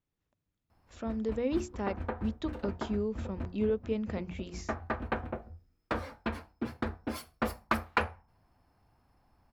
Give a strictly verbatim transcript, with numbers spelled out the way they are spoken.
From the very start, we took a cue from European countries.